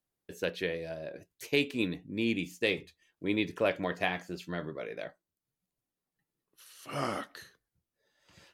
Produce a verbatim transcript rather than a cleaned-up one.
It's such a uh, taking needy state. We need to collect more taxes from everybody there. Fuck.